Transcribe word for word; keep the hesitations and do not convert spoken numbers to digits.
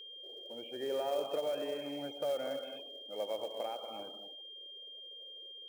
Quando eu cheguei lá, eu trabalhei num restaurante, eu lavava prato, né?